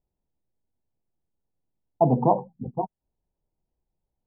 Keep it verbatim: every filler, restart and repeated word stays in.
Ah, d'accord, d'accord.